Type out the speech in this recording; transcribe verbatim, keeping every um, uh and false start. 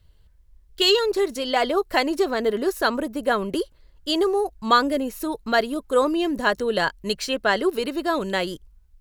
కెయోంఝర్ జిల్లాలో ఖనిజ వనరులు సమృద్ధిగా ఉండి, ఇనుము, మాంగనీసు మరియు క్రోమియం ధాతువుల నిక్షేపాలు విరివిగా ఉన్నాయి.